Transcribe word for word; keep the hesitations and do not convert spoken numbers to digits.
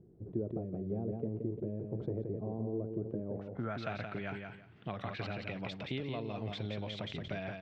työpäivän jälkeen kipeä, onko se heti aamulla kipeä, onko yösärkyjä, alkaako se särkeä vasta illalla, onko se levossa kipeä,